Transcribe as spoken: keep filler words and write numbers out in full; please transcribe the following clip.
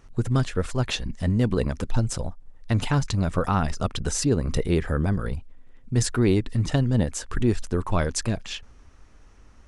with much reflection and nibbling of the pencil, and casting of her eyes up to the ceiling to aid her memory, Miss Greeb in ten minutes produced the required sketch.